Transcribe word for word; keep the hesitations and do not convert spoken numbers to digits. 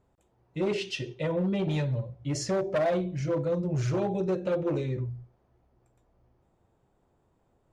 Este é um menino e seu pai jogando um jogo de tabuleiro.